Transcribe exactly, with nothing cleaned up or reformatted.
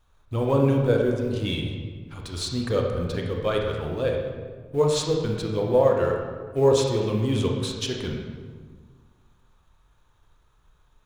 No one knew better than he how to sneak up and take a bite at a leg, or slip into the larder, or steal the Muzok's chicken.